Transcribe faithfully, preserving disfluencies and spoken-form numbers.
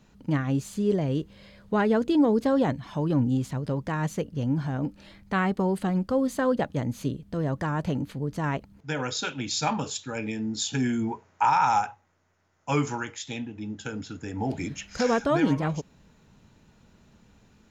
艾斯里話有啲澳洲人好容易受到加息影響，大部分高收入人士都有家庭負債。There are certainly some Australians who are overextended in terms of their mortgage. 佢話當然有